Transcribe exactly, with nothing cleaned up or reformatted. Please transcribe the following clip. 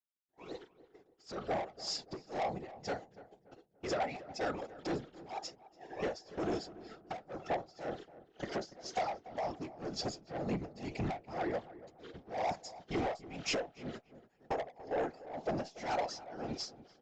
So guys, take the long answer. He's already terrible. What? Yes, what is it? I promised her the crystal star of the lovely princess only been taken by Mario. What? You must be joking. But Lord, open the Stratos sirens.